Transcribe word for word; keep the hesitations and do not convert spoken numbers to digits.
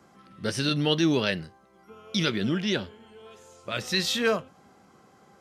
Bah c'est de demander au Rennes. Il va bien nous le dire. Bah c'est sûr.